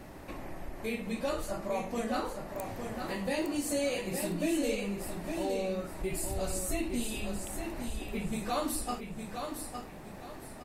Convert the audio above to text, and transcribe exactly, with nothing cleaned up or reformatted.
it becomes a proper noun. And when we say it's a building, it's a building, or it's a city, it becomes a, it becomes a